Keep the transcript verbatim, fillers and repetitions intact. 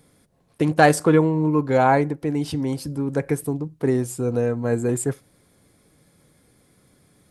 tentar escolher um lugar independentemente do, da questão do preço, né? Mas aí você.